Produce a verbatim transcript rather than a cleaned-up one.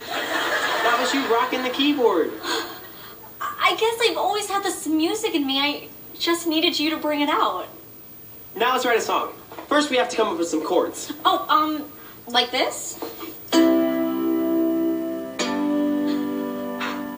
That was you rocking the keyboard. I guess I've always had this music in me. I just needed you to bring it out. Now let's write a song. First, we have to come up with some chords. Oh, um, like this?